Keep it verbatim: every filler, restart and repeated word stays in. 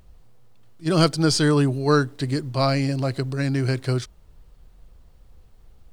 You don't have to necessarily work to get buy-in like a brand new head coach.